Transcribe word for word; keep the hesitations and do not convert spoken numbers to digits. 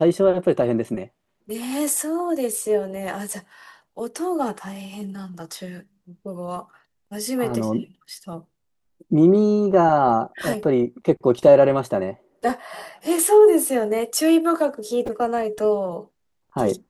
最初はやっぱり大変ですね。ねえ、そうですよね。あ、じゃあ、音が大変なんだ、中国語は。初めあの、て知りました。耳がやはい。っぱり結構鍛えられましたね。あ、え、そうですよね。注意深く聞いとかないと、聞きはい。